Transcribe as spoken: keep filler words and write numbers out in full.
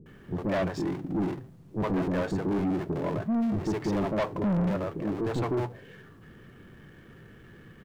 kärsii potentiaalisesti joku ihminen kuolee. Siksi siellä on pakko hierarkia. Jos joku